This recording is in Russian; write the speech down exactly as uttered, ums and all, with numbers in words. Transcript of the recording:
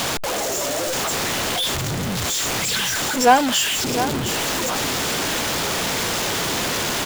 Замуж, замуж.